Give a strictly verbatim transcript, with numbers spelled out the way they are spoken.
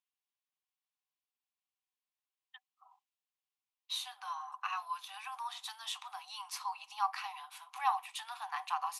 是的，哎，我觉得这个东西真的是不能硬凑，一定要看缘分，不然我就真的很难找到